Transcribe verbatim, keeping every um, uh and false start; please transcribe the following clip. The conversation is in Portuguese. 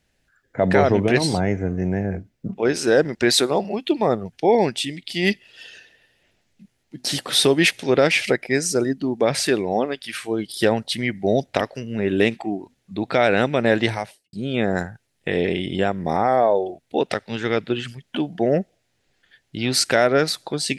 Acabou Cara, me jogando impress... mais ali, né? Pois é, me impressionou muito, mano. Pô, um time que, que soube explorar as fraquezas ali do Barcelona, que foi, que é um time bom, tá com um elenco do caramba, né? Ali Rafinha, é, Yamal, pô, tá com jogadores muito bons. E os caras conseguiram